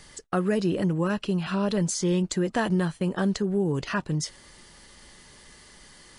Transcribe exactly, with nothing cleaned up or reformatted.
are ready and working hard and seeing to it that nothing untoward happens.